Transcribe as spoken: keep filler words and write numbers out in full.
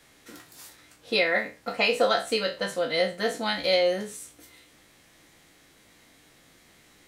here. Okay, so let's see what this one is. This one is